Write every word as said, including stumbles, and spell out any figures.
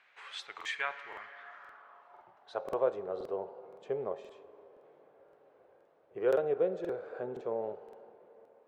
z tego światła zaprowadzi nas do ciemności. I wiara nie będzie chęcią